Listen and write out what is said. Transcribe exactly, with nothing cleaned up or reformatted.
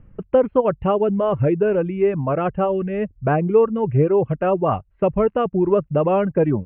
સત્તરસો અઠ્ઠાવનમાં હૈદર અલીએ મરાઠાઓને બેંગ્લોરનો ઘેરો હટાવવા સફળતાપૂર્વક દબાણ કર્યું.